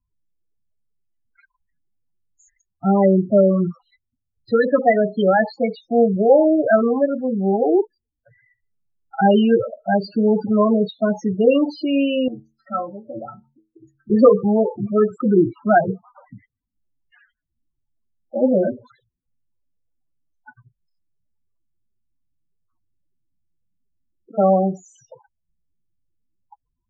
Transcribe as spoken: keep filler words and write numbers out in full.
Ah, então, deixa eu ver se eu pego aqui, eu acho que é tipo o voo, é o número do voo, aí acho que o outro nome é tipo acidente, calma, vou pegar, eu vou, vou descobrir, vai. Uhum. Nossa.